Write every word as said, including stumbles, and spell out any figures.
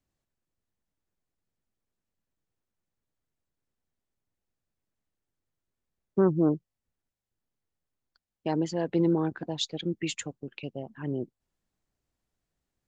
Hı hı. Ya mesela benim arkadaşlarım birçok ülkede hani